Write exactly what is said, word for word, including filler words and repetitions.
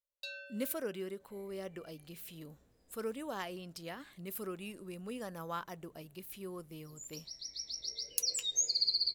Nĩ bũrũri ũrĩkũ wĩ andũ aingĩ biũ? Bũrũri wa India nĩ bũrũri wĩ mũigana wa andũ aingĩ biũ thĩ yothe.